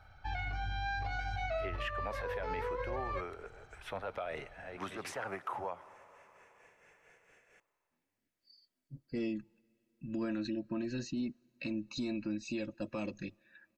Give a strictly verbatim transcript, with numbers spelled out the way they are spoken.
Et je commence à faire mes photos euh, sans appareil. Vous observez quoi? Ok, bueno, si lo pones así, entiendo en cierta parte.